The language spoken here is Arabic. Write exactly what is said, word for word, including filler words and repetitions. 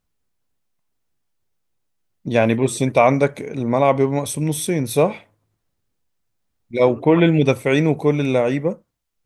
يعني بص، انت عندك الملعب بيبقى مقسوم نصين صح؟ لو كل المدافعين وكل اللعيبة